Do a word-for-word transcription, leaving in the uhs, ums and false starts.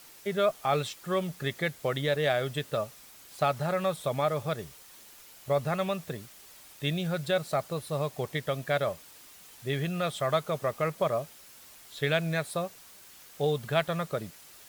ର ଆଲଷ୍ଟ୍ରୋମ୍ କ୍ରିକେଟ୍ ପଡ଼ିଆରେ ଆୟୋଜିତ ସାଧାରଣ ସମାରୋହରେ ପ୍ରଧାନମନ୍ତ୍ରୀ ତିନି ହଜାର ସାତ ଶହ କୋଟି ଟଙ୍କାର ବିଭିନ୍ନ ସଡ଼କ ପ୍ରକଳ୍ପର ଶିଳାନ୍ୟାସ ଓ ଉଦ୍ଘାଟନ କରିବେ।